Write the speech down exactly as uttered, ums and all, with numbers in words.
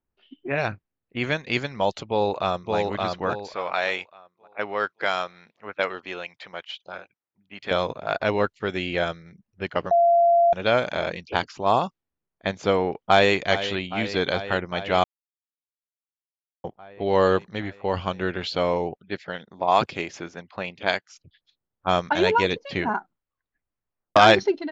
Yeah. Even even multiple um, Well, languages um, work. So I I work um, without revealing too much uh, detail. Uh, I work for the um, the government of Canada uh, in tax law, and so I actually use it as part of my job for maybe four hundred or so different law cases in plain text, um, Are and you I allowed get to it do too. that? I I was thinking